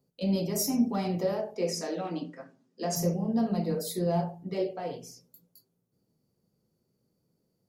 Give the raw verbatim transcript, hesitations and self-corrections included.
En ella se encuentra Tesalónica, la segunda mayor ciudad del país.